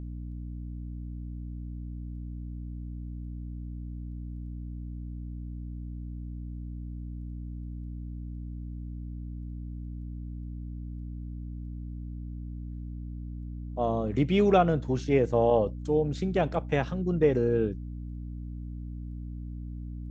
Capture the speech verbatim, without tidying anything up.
어, 리비우라는 도시에서 좀 신기한 카페 한 군데를